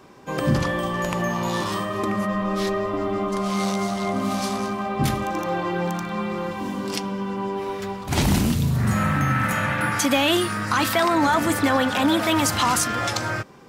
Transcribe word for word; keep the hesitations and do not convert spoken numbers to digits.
Today, I fell in love with knowing anything is possible.